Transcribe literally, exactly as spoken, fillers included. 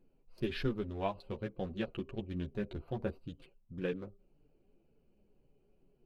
Ses cheveux noirs se répandirent autour d'une tête fantastique, blême.